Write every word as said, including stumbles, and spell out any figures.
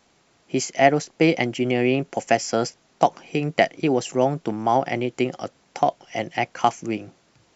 his aerospace engineering professors taught him that it was wrong to mount anything atop an aircraft wing